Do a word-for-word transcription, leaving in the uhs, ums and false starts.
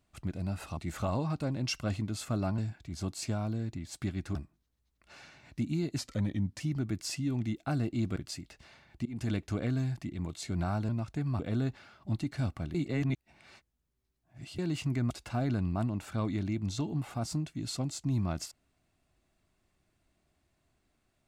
mit einer Frau. Die Frau hat ein entsprechendes Verlangen, die soziale, die spirituelle. Die Ehe ist eine intime Beziehung, die alle Ebenen bezieht. Die intellektuelle, die emotionale nach dem Mann und die körperliche. Ich ehrlichen gemacht teilen Mann und Frau ihr Leben so umfassend, wie es sonst niemals